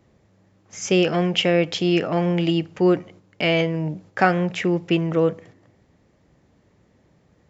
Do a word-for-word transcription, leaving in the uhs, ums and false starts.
Seh Ong Charity, Ong Li Phut and Kang Choo Bin Road